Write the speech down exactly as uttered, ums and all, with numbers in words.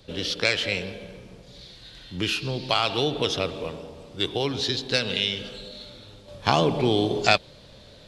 discussing Vishnu Padopasarpana. The whole system is how to